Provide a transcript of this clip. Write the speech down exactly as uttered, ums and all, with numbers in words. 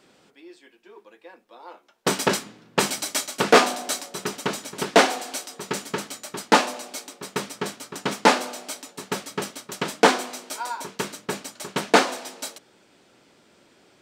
It'd be easier to do, but again, bottom.